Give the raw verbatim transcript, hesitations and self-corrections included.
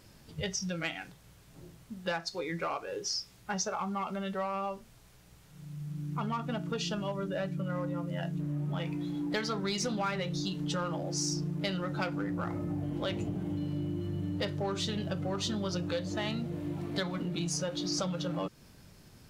It's demand. That's what your job is. I said, I'm not going to draw... I'm not going to push them over the edge when they're already on the edge. Like, there's a reason why they keep journals in the recovery room. Like, if abortion, abortion was a good thing, there wouldn't be such so much emotion.